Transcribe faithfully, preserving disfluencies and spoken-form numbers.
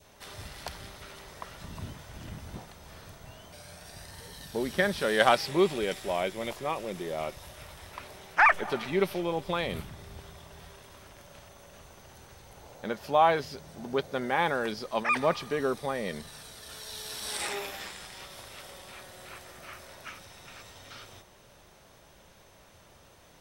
But we can show you how smoothly it flies when it's not windy out. It's a beautiful little plane. And it flies with the manners of a much bigger plane.